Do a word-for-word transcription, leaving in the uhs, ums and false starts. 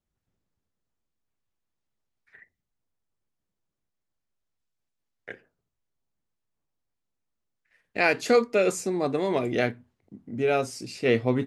Ya çok da ısınmadım ama ya biraz şey, Hobbit